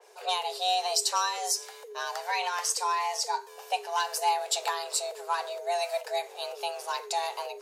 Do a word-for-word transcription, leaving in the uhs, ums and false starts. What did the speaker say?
Coming out of here, these tyres, uh, they're very nice tyres, got thick lugs there which are going to provide you really good grip in things like dirt and the